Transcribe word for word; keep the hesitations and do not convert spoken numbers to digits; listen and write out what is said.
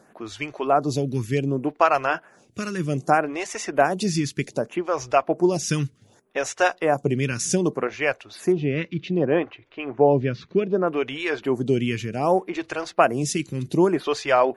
vinculados ao governo do Paraná para levantar necessidades e expectativas da população. Esta é a primeira ação do projeto C G E Itinerante, que envolve as coordenadorias de ouvidoria geral e de transparência e controle social.